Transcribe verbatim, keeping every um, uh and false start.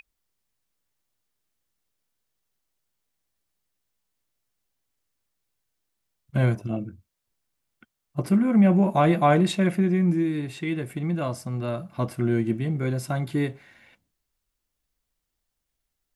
Evet abi. Hatırlıyorum ya, bu Ay- Aile Şerefi dediğin di- şeyi de, filmi de aslında hatırlıyor gibiyim. Böyle sanki